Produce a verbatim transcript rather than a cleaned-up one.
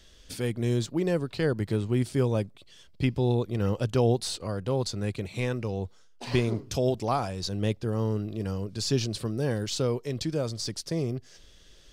fake news. We never care because we feel like people, you know, adults are adults and they can handle being told lies and make their own, you know, decisions from there. So in two thousand sixteen,